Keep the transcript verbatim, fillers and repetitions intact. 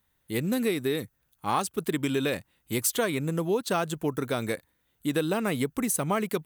என்னங்க இது! ஆஸ்பத்திரி பில்லுல எக்ஸ்ட்ரா என்னென்னவோ சார்ஜ் போட்டிருக்காங்க, இதெல்லாம் நான் எப்படி சமாளிக்கப்